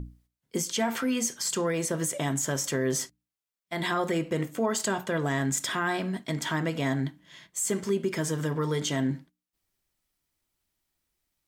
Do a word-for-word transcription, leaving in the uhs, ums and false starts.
is Geoffrey's stories of his ancestors and how they've been forced off their lands time and time again simply because of their religion.